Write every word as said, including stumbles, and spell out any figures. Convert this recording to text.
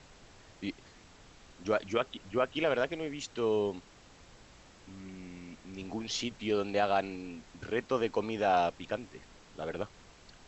Y yo, yo, aquí, yo aquí la verdad que no he visto mmm, ningún sitio donde hagan reto de comida picante, la verdad.